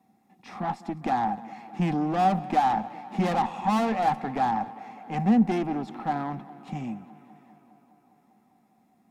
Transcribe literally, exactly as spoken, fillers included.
Trusted God. He loved God. He had a heart after God. And then David was crowned king.